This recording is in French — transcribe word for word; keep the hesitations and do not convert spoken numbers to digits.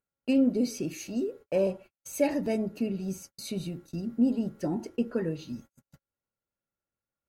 Une de ses filles est Servenkulis Suzuki, militante écologiste.